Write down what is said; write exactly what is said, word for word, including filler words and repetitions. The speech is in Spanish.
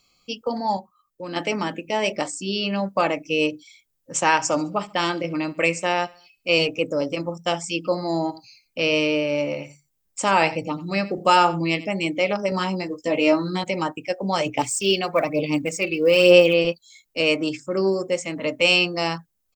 Y como una temática de casino para que, o sea, somos bastantes, una empresa eh, que todo el tiempo está así como, eh, sabes, que estamos muy ocupados, muy al pendiente de los demás y me gustaría una temática como de casino para que la gente se libere, eh, disfrute, se entretenga.